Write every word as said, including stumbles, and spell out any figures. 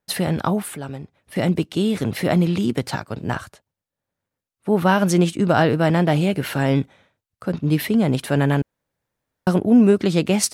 für ein Aufflammen, für ein Begehren, für eine Liebe Tag und Nacht. Wo waren sie nicht überall übereinander hergefallen, konnten die Finger nicht voneinander, waren unmögliche Gäste